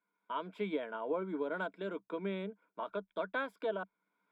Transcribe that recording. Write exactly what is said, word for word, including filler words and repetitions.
आमचे येणावळ विवरणांतले रक्कमेन म्हाका तटास केला.